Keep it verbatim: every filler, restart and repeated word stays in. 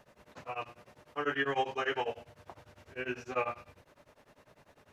um, hundred-year-old label is uh,